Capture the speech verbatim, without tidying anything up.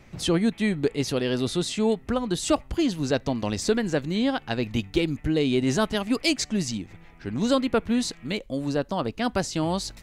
Sur YouTube et sur les réseaux sociaux, plein de surprises vous attendent dans les semaines à venir avec des gameplays et des interviews exclusives. Je ne vous en dis pas plus, mais on vous attend avec impatience.